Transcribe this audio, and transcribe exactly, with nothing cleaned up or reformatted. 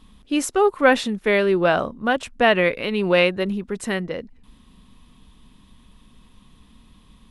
He spoke Russian fairly well, much better anyway than he pretended.